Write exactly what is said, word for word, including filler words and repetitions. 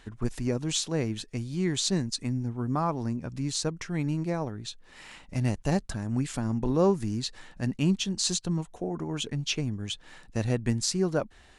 with the other slaves a year since in the remodeling of these subterranean galleries, and at that time we found below these an ancient system of corridors and chambers that had been sealed up.